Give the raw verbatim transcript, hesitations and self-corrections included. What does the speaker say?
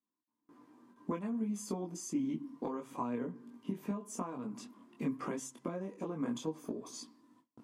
Whenever he saw the sea or a fire, he felt silent, impressed by the elemental force.